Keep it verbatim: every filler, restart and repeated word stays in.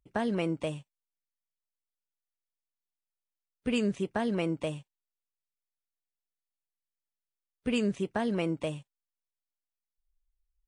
Principalmente. Principalmente. Principalmente.